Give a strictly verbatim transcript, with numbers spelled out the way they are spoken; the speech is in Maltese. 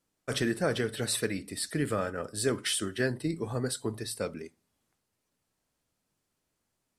F'faċilità ġew trasferiti skrivana, żewġ surġenti u ħames kuntistabbli.